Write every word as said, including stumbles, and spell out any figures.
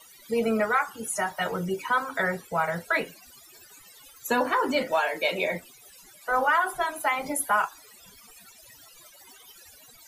leaving the rocky stuff that would become Earth water-free. So how did water get here? For a while, some scientists thought